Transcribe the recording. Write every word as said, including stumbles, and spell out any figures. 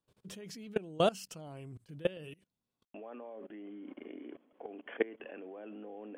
It takes even less time today. One of the uh, concrete and well-known